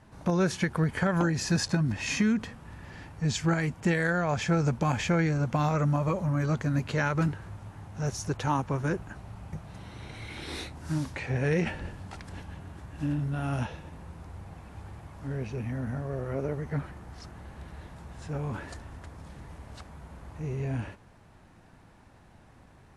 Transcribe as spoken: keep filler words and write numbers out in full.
ballistic recovery system chute is right there. I'll show the show you the bottom of it when we look in the cabin. That's the top of it. Okay, and uh, where is it here? Oh, there we go. So the uh,